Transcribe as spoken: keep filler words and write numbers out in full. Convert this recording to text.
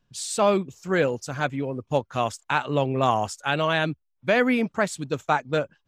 so thrilled to have you on the podcast at long last. And I am very impressed with the fact that